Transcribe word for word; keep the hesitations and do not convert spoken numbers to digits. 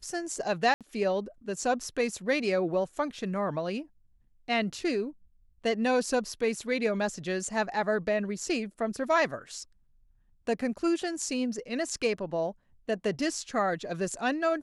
absence of that field, the subspace radio will function normally, and two, that no subspace radio messages have ever been received from survivors. The conclusion seems inescapable that the discharge of this unknown